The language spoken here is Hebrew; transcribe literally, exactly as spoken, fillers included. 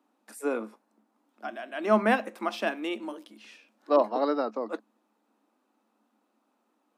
כזב. אני, אני אומר את מה שאני מרגיש. לא, אמר לדעתו.